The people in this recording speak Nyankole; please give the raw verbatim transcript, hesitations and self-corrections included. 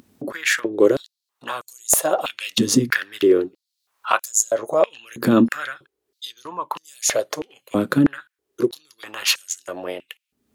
Okweshongora naakozesa akajozi Chameleone akazaarwa omuri Kampala ebiro makumi ashatu okwakana rukumi rwenda nshanju na mwenda